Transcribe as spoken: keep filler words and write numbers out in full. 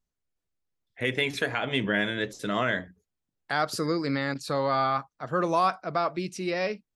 Hey, thanks for having me, Brandon. It's an honor. Absolutely, man. So uh, I've heard a lot about B T A.